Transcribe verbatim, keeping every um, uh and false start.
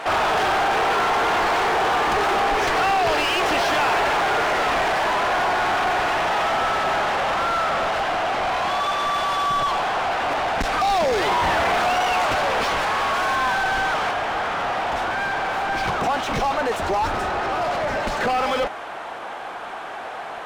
Oh, he eats a shot. Oh! Punch coming, it's blocked. Caught him with a